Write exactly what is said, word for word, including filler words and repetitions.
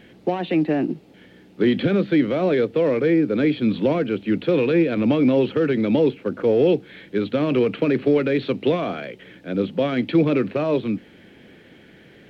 Washington. The Tennessee Valley Authority, the nation's largest utility and among those hurting the most for coal, is down to a twenty-four day supply and is buying two hundred thousand